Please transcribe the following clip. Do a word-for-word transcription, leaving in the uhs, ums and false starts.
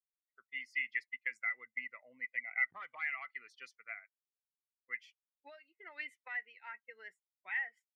for P C just because that would be the only thing. I, I'd probably buy an Oculus just for that. Which well, you can always buy the Oculus Quest